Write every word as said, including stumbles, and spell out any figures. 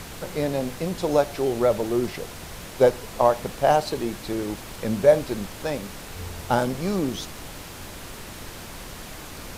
in an intellectual revolution, that our capacity to invent and think and use